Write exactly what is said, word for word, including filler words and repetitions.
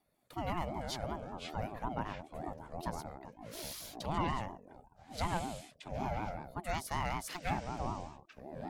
통일된 지금은 거의 그런 말 하는 게 남지 않습니까? 정말 저는 호주에서 사교육도